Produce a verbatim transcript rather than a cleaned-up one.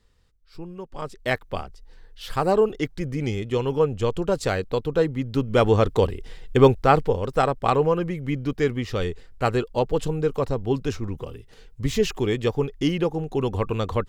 শূন্য পাঁচ এক পাঁচ। সাধারণ একটি দিনে জনগণ যতটা চায় ততটাই বিদ্যুৎ ব্যবহার করে এবং তারপর তারা পারমাণবিক বিদ্যুতের বিষয়ে তাদের অপছন্দের কথা বলতে শুরু করে, বিশেষ করে যখন এই রকম কোনও ঘটনা ঘটে